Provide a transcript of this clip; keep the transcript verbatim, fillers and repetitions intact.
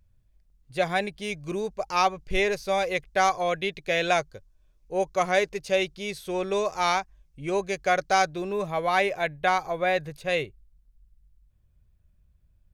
जहनकि group आब फेरसँ एकटा ऑडिट कयलक, ओ कहैत छै कि सोलो आ योग्यकर्ता दुनू हवाइ अड्डा अवैध छै।